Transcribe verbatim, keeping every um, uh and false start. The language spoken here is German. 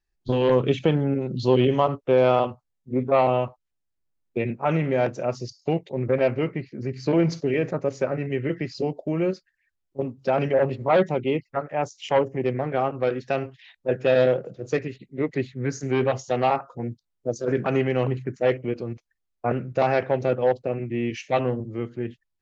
So, ich bin so jemand, der lieber den Anime als erstes guckt und wenn er wirklich sich so inspiriert hat, dass der Anime wirklich so cool ist und der Anime auch nicht weitergeht, dann erst schaue ich mir den Manga an, weil ich dann halt der tatsächlich wirklich wissen will, was danach kommt, was halt im Anime noch nicht gezeigt wird und dann, daher kommt halt auch dann die Spannung wirklich.